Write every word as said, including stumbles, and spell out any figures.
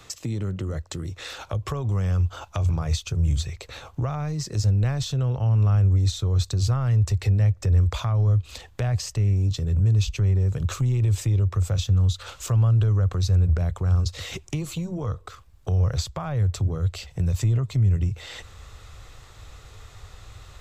Theater Directory, a program of Maestro Music. RISE is a national online resource designed to connect and empower backstage and administrative and creative theater professionals from underrepresented backgrounds. If you work or aspire to work in the theater community,